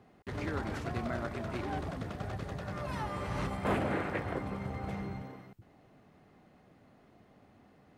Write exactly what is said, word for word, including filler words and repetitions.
Security for the American people.